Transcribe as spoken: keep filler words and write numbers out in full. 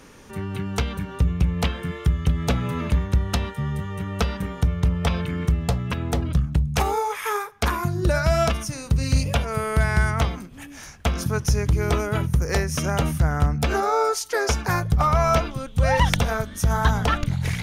Oh, how I love to be around this particular face I found. No stress at all would waste our time.